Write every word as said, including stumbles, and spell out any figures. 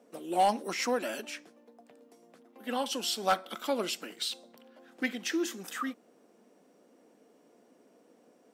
the long or short edge. We can also select a color space. We can choose from three